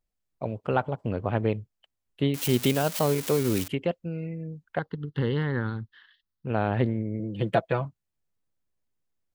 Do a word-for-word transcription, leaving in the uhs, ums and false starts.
Ông cứ lắc lắc người qua hai bên. Thì thì tí nữa tôi tôi gửi chi tiết các cái tư thế hay là là hình hình tập cho.